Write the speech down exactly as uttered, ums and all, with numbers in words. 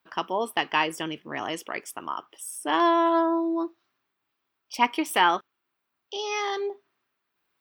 couples that guys don't even realize breaks them up. So check yourself and